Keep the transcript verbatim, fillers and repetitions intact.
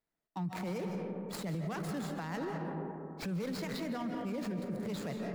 Ancré, je suis allée voir ce cheval, je vais le chercher dans le pré, je le trouve très chouette.